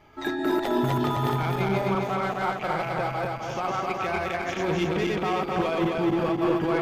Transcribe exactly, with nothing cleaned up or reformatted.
Masyarakat terhadap Salatiga N U H I P tahun dua ribu dua puluh dua